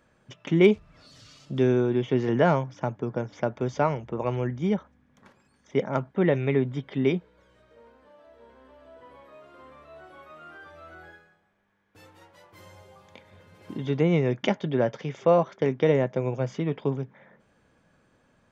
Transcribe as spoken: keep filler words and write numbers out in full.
clé de, de ce Zelda, hein. C'est un peu comme c'est un peu ça, on peut vraiment le dire. C'est un peu la mélodie clé. Je donne une carte de la Triforce telle qu'elle est un principe de trouver